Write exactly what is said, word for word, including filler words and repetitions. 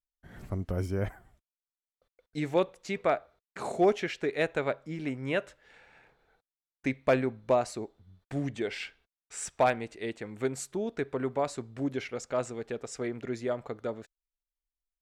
Фантазия. И вот, типа, хочешь ты этого или нет, ты по любасу будешь спамить этим в инсту, ты по любасу будешь рассказывать это своим друзьям, когда вы